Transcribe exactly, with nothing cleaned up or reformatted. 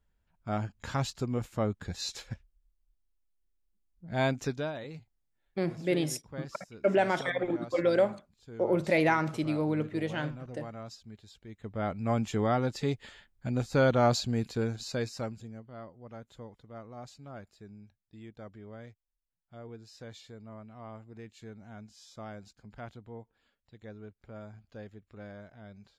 uh, customer focused. And today, mm, benissimo. Il problema che hai avuto con loro, oltre ai tanti, dico quello più recente. Another one asked me to speak about non-duality, and the third asked me to say something about what I talked about last night in the U W A uh, with a session on Are Religion and Science Compatible, together with uh, David Blair and